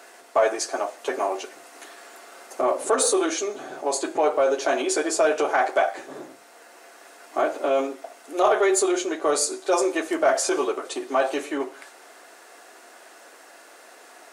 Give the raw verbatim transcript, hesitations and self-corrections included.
by this kind of technology. Uh, first solution was deployed by the Chinese. They decided to hack back. Right? Um, not a great solution because it doesn't give you back civil liberty. It might give you